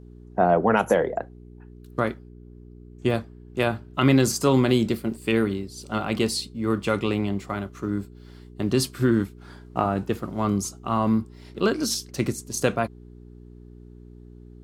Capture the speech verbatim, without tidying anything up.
uh, we're not there yet. Right. Yeah. Yeah. I mean, there's still many different theories. Uh, I guess you're juggling and trying to prove and disprove uh, different ones. Um, let's take a step back.